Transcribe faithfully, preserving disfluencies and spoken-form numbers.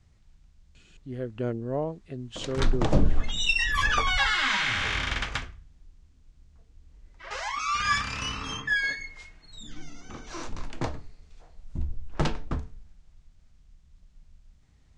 You have done wrong in so doing.